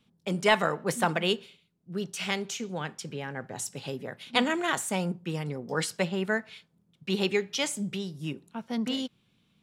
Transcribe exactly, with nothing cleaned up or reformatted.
endeavor with somebody, we tend to want to be on our best behavior. And I'm not saying be on your worst behavior, behavior, just be you. Authentic. Be